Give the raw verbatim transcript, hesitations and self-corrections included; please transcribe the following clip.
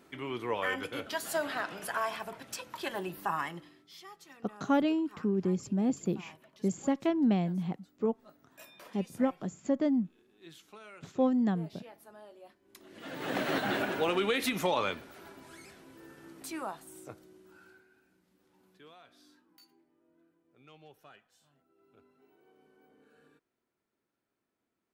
And it just so happens I have a particularly fine Chateau. According to this message, the second man had broke had blocked a certain phone number. Yeah, she had some earlier. What are we waiting for then? To us. To us. And no more fights.